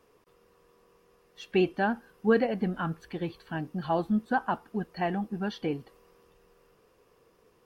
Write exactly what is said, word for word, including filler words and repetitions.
Später wurde er dem Amtsgericht Frankenhausen zur Aburteilung überstellt.